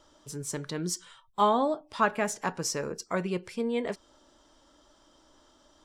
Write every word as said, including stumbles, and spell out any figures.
and symptoms. All podcast episodes are the opinion of